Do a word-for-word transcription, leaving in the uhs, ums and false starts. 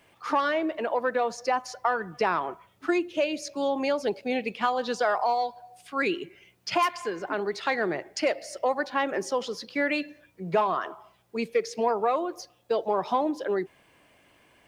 Crime and overdose deaths are down. Pre-K school meals and community colleges are all free. Taxes on retirement, tips, overtime, and Social Security, gone. We fixed more roads, built more homes, and